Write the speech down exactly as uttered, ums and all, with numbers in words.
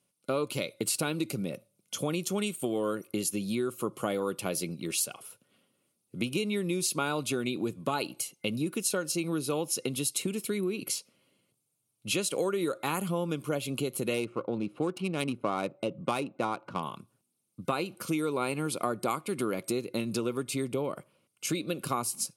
Okay, it's time to commit. twenty twenty-four is the year for prioritizing yourself. Begin your new smile journey with Byte, and you could start seeing results in just two to three weeks. Just order your at-home impression kit today for only fourteen ninety-five dollars at byte dot com. Byte clear liners are doctor-directed and delivered to your door. Treatment costs